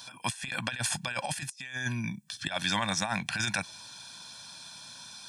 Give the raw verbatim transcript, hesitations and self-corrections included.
bei der, bei der offiziellen, ja, wie soll man das sagen, Präsentation